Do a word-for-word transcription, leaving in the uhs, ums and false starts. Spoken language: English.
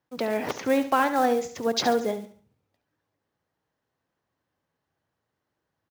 The three finalists were chosen.